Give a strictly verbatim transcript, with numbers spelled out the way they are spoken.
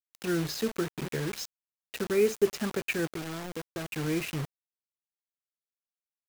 through superheaters to raise the temperature beyond the saturation.